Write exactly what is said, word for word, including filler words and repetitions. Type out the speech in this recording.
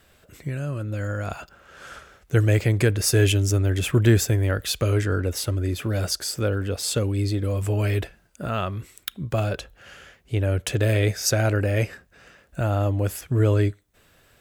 you know, and they're uh, they're making good decisions, and they're just reducing their exposure to some of these risks that are just so easy to avoid. Um, but, you know, today, Saturday, um, with really